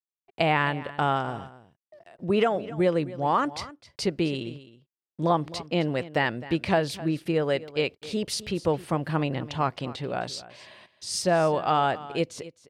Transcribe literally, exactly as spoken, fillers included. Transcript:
And uh, we don't really want to be lumped in with them because we feel it, it keeps people from coming and talking to us. So uh, it's